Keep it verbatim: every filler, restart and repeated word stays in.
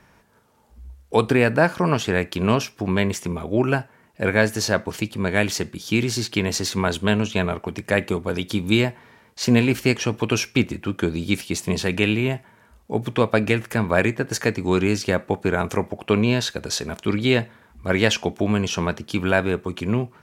Ο τριαντάχρονος Ιρακινός που μένει στη Μαγούλα εργάζεται σε αποθήκη μεγάλης επιχείρησης και είναι σεσημασμένος για ναρκωτικά και οπαδική βία, συνελήφθη έξω από το σπίτι του και οδηγήθηκε στην εισαγγελία, όπου του απαγγέλθηκαν βαρύτατες κατηγορίες για απόπειρα ανθρωποκτονίας κατά συναυτουργία, βαριά σκοπούμενη σωματική βλάβη από κοινού,